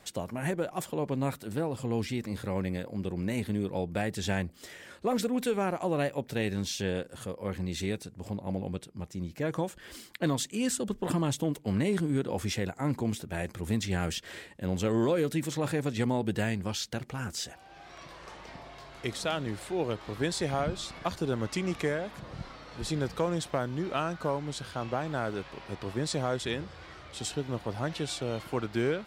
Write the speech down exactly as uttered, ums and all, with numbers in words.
stad, maar hebben afgelopen nacht wel gelogeerd in Groningen om er om negen uur al bij te zijn. Langs de route waren allerlei optredens uh, georganiseerd. Het begon allemaal om het Martini-Kerkhof. En als eerste op het programma stond om negen uur de officiële aankomst bij het provinciehuis. En onze royalty-verslaggever Jamal Bedijn was ter plaatse. Ik sta nu voor het provinciehuis, achter de Martini-kerk. We zien het koningspaar nu aankomen. Ze gaan bijna de, het provinciehuis in. Ze schudden nog wat handjes uh, voor de deur.